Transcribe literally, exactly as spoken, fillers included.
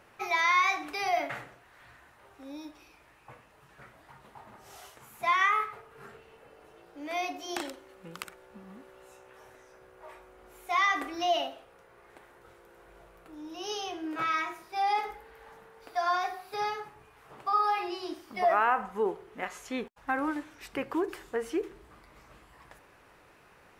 Salade. Ça me dit. Sablé. Limace. Sauce. Police. Bravo, merci. Allô, je t'écoute, vas-y.